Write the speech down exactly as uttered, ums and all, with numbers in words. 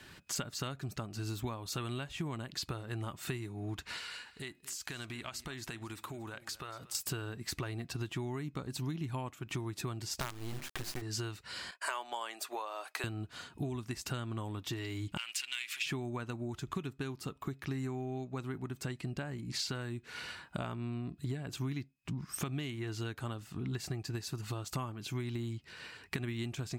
set of circumstances as well. So unless you're an expert in that field, it's going to be, I suppose they would have called experts to explain it to the jury, but it's really hard for a jury to understand the intricacies of how mines work and all of this terminology, and to know for sure whether water could have built up quickly or whether it would have taken days. So um, yeah, it's really, for me as a kind of listening to this for the first time, it's really going to be interesting